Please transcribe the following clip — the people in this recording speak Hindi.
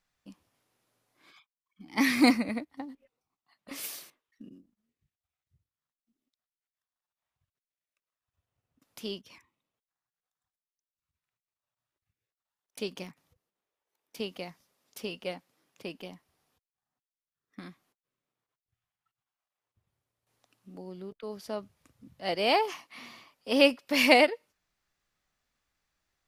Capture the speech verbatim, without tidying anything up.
ठीक है। ठीक है। ठीक है। ठीक है। ठीक है। हम्म। बोलू तो सब। अरे, एक पैर।